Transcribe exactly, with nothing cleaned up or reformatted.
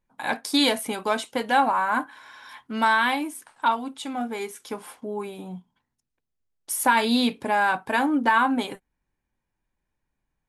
Aqui, assim, eu gosto de pedalar, mas a última vez que eu fui sair pra, pra andar mesmo,